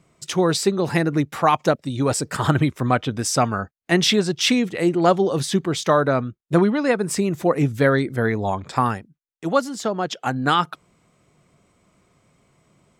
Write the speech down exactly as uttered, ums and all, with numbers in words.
tour single-handedly propped up the U S economy for much of this summer, and she has achieved a level of superstardom that we really haven't seen for a very, very long time. It wasn't so much a knock